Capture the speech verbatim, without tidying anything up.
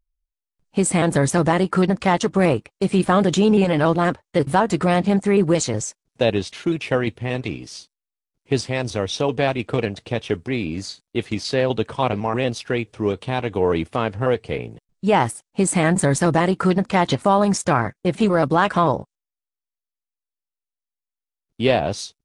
His hands are so bad he couldn't catch a break if he found a genie in an old lamp that vowed to grant him three wishes. That is true, Cherry Panties. His hands are so bad he couldn't catch a breeze if he sailed a catamaran straight through a Category five hurricane. Yes, his hands are so bad he couldn't catch a falling star if he were a black hole. Yes,